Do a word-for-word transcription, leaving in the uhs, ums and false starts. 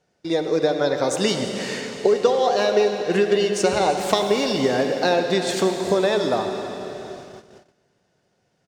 Och den människans liv. Och idag är min rubrik så här: familjer är dysfunktionella.